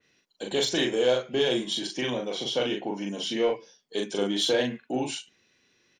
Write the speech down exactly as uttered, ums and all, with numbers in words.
Aquesta idea ve a insistir en la necessària coordinació entre disseny, ús